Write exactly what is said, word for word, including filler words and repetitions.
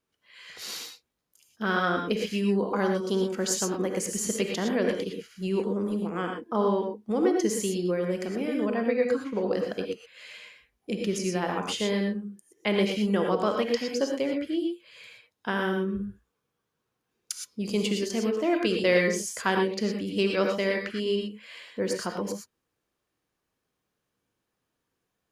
Um, if you are looking for some like a specific gender, like if you only want a woman to see you or like a man, whatever you're comfortable with, like it gives you that option. And if you know about like types of therapy, um, you can choose a type of therapy. There's cognitive behavioral therapy. There's couples